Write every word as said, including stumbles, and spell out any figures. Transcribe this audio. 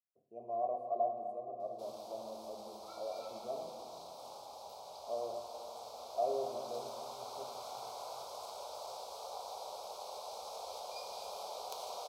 يلا أعرف ألعب بالزمن، أرجع بالزمن وأقدم أو أوقف الزمن. أه أيوة بالظبط.